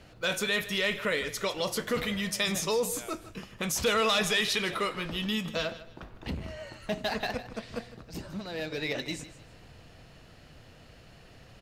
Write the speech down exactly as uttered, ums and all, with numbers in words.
That's an F D A crate. It's got lots of cooking utensils and sterilization equipment. You need that. I don't know if I'm gonna get this.